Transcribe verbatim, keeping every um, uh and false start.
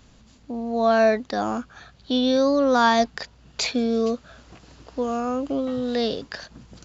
Would you like to Grand Lake?